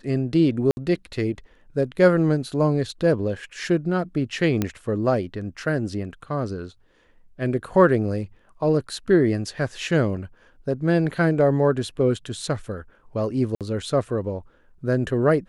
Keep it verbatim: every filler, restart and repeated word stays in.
indeed will dictate that governments long established should not be changed for light and transient causes, and accordingly all experience hath shown that mankind are more disposed to suffer while evils are sufferable than to right